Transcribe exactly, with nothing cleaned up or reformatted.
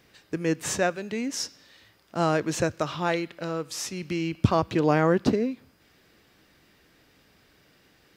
the mid seventies. Uh, it was at the height of C B popularity.